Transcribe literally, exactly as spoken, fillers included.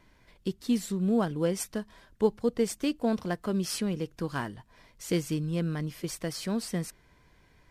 et Kisumu à l'ouest pour protester contre la commission électorale. Ces énièmes manifestations s'inscrivent